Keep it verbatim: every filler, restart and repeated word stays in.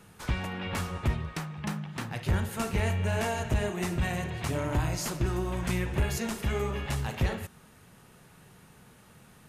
I can't forget the day we met. Your eyes so blue, me piercing through. I can't